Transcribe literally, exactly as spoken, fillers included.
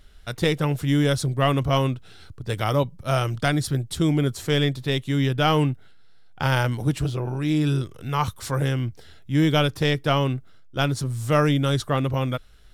a takedown for Yuya, some ground and pound, but they got up. Um, Danny spent two minutes failing to take Yuya down, um, which was a real knock for him. Yuya got a takedown, landed some very nice ground and pound.